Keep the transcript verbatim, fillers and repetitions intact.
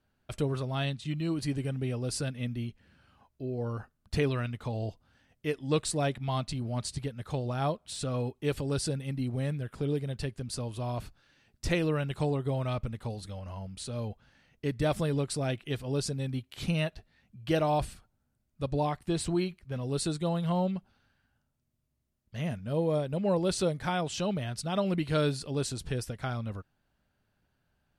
Leftovers Alliance, you knew it was either going to be Alyssa and Indy or Taylor and Nicole. It looks like Monty wants to get Nicole out, so if Alyssa and Indy win, they're clearly going to take themselves off. Taylor and Nicole are going up, and Nicole's going home. So it definitely looks like if Alyssa and Indy can't get off the block this week, then Alyssa's going home. Man, no uh, no more Alyssa and Kyle showmance, not only because Alyssa's pissed that Kyle never...